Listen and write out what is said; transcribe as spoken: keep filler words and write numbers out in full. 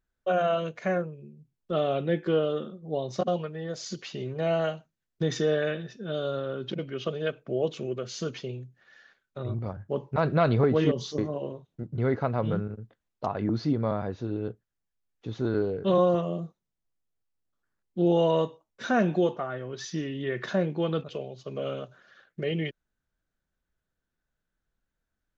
呃，看呃那个网上的那些视频啊，那些呃，就比如说那些博主的视频，嗯、明白。我那那你会去，我有时候你你会看他嗯们打游戏吗？还是就是呃，我看过打游戏，也看过那种什么美女